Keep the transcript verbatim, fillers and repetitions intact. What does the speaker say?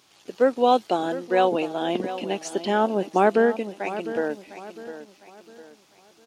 The Burgwaldbahn railway line connects the town with Marburg and Frankenberg.